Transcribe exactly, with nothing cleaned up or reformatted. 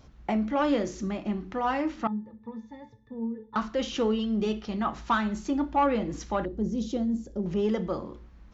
Employers may employ from the process pool after showing they cannot find Singaporeans for the positions available.